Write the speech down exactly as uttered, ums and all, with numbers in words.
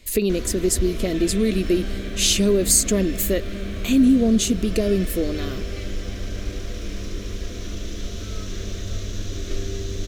Phoenix for this weekend is really the show of strength that anyone should be going for now.